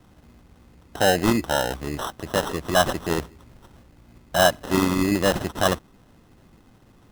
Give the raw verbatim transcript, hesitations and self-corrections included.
Paul Wimpole, who's Professor of Philosophy at the University of California.